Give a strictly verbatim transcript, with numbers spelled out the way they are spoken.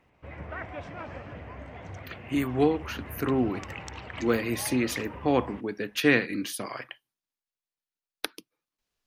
He walks through it, where he sees a pod with a chair inside.